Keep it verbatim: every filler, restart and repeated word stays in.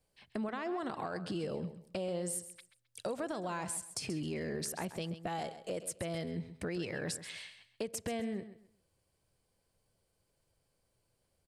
And what I want to argue is over the last two years, I think that it's been three years, it's been